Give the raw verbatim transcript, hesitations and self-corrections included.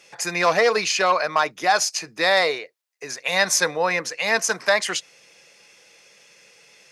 It's the Neil Haley Show, and my guest today is Anson Williams. Anson, thanks for